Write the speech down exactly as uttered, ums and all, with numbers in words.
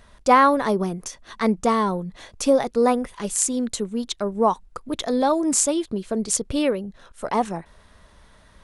Down I went, and down, till at length I seemed to reach a rock which alone saved me from disappearing forever.